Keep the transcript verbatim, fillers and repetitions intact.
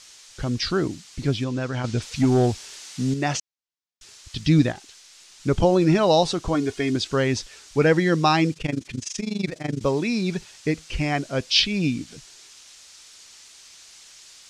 come true because you'll never have the fuel necessary to do that. Napoleon Hill also coined the famous phrase, whatever your mind can conceive and believe, it can achieve.